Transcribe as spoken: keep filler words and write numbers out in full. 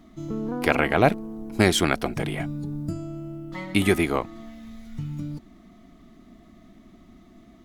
que regalar es una tontería. Y yo digo,